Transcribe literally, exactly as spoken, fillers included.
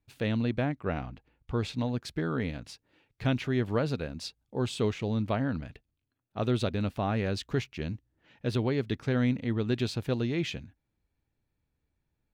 family background, personal experience, country of residence, or social environment. Others identify as Christian as a way of declaring a religious affiliation.